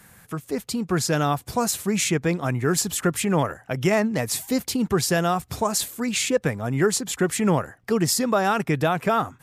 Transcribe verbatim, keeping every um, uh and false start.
for fifteen percent off plus free shipping on your subscription order. Again, that's fifteen percent off plus free shipping on your subscription order. Go to Cymbiotika dot com.